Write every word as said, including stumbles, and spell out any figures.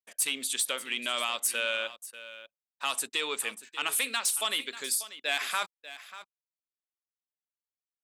teams just don't really know how to how to deal with him. And I think that's funny because there have